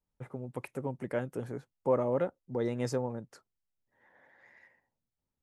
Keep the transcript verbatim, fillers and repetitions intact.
Es como un poquito complicado, entonces por ahora voy en ese momento.